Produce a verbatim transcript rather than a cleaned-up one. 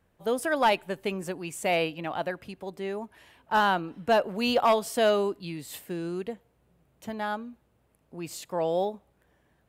Those are like the things that we say, you know, other people do. Um, but we also use food to numb. We scroll.